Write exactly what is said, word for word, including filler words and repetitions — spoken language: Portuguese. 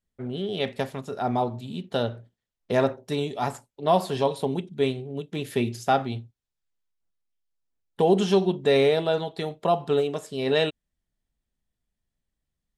Pra mim é porque a, França- a Maldita, ela tem. As, nossa, os jogos são muito bem, muito bem feitos, sabe? Todo jogo dela eu não tenho problema, assim. Ela é